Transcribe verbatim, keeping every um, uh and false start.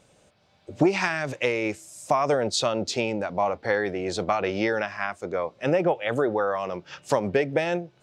We have a father and son team that bought a pair of these about a year and a half ago, and they go everywhere on them, from Big Bend